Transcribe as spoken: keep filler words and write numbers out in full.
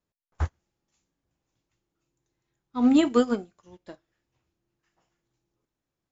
а мне было не круто